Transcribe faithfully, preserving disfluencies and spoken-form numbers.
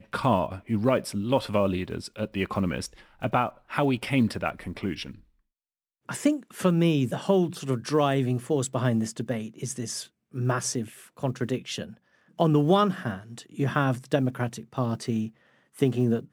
Carr, who writes a lot of our leaders at The Economist, about how we came to that conclusion. I think for me, the whole sort of driving force behind this debate is this massive contradiction. On the one hand, you have the Democratic Party thinking that